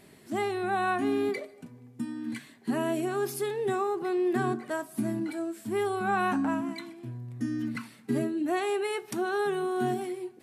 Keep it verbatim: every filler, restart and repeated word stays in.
playwright. I used to know, but now that thing don't feel right.